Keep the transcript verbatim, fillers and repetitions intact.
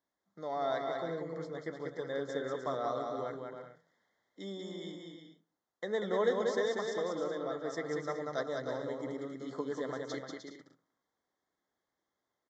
No hay como un personaje que puede tener el cerebro apagado y jugar. Y en el lore no sé demasiado. El lore del Marvel dice que es una montaña enorme que tiene un hijo que se llama Chip.